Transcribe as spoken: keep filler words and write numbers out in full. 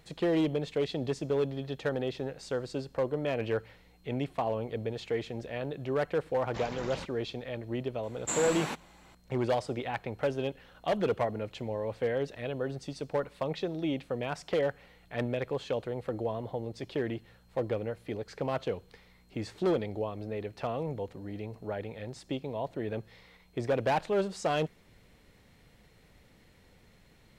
Security Administration Disability Determination Services Program Manager in the following administrations and Director for Hagåtña Restoration and Redevelopment Authority. He was also the acting president of the Department of Chamorro Affairs and Emergency Support Function Lead for Mass Care and Medical Sheltering for Guam Homeland Security for Governor Felix Camacho. He's fluent in Guam's native tongue, both reading, writing, and speaking, all three of them. He's got a Bachelor's of Science